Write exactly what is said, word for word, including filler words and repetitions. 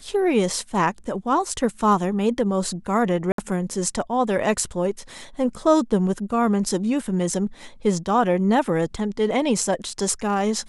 curious fact that whilst her father made the most guarded references to all their exploits and clothed them with garments of euphemism, his daughter never attempted any such disguise.